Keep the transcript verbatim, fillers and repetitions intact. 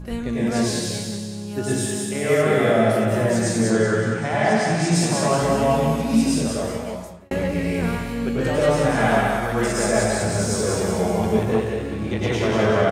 this, this area in Tennessee where it has decent sidewalk, decent sidewalk, but it doesn't have great access necessarily along with it. You can get your way around.